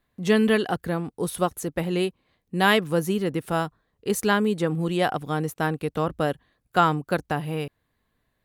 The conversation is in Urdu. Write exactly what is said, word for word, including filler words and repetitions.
جنرل اکرم اس وقت سے پہلے نائب وزیر دفاع اسلامی جمہوریہ افغانستان کے طور پر کام کرتا ہے ۔